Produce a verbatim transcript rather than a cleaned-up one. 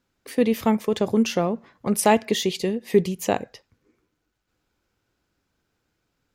für die Frankfurter Rundschau und Zeitgeschichte für Die Zeit.